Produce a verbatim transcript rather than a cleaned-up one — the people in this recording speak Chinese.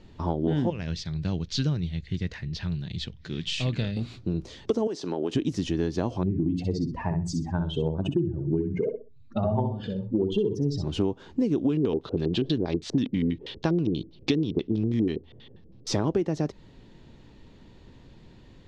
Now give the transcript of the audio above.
然后我后来有想到，我知道你还可以再弹唱哪一首歌曲。OK， 嗯，不知道为什么，我就一直觉得，只要黄韵如一开始弹吉他的时候，他就变得很温柔。然后我就有在想说，那个温柔可能就是来自于当你跟你的音乐想要被大家